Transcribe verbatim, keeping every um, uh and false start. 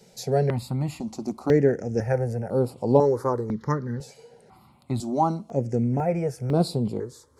surrender and submission to the Creator of the heavens and earth, alone without any partners, is one of the mightiest messengers